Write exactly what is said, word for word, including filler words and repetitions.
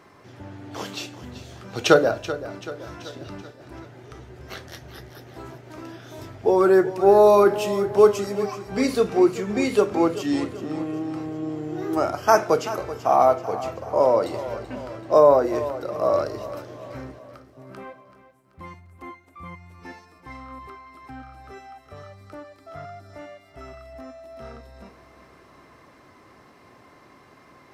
Vou te olhar, te olhar, te olhar, te olhar, te olhar. Pobre Pochi, Pochi, biso Pochi, un biso Pochi. Hak Pochiko, hak Pochiko. Oye, oye, oye.